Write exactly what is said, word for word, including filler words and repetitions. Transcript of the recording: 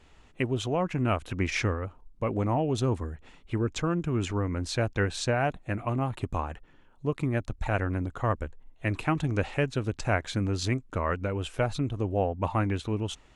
It was large enough to be sure, but when all was over, he returned to his room and sat there sad and unoccupied, looking at the pattern in the carpet, and counting the heads of the tacks in the zinc guard that was fastened to the wall behind his little